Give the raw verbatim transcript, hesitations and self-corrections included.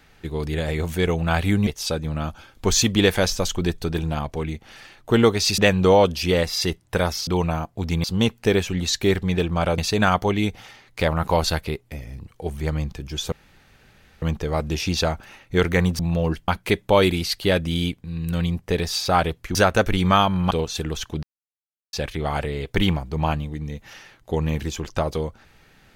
direi, ovvero una riunione di una possibile festa scudetto del Napoli. Quello che si sta vedendo oggi è se Trasdona Udinese smettere sugli schermi del Maranese Napoli, che è una cosa che eh, ovviamente giustamente va decisa e organizzata molto, ma che poi rischia di non interessare più usata prima, ma se lo scudetto dovesse arrivare prima, domani, quindi con il risultato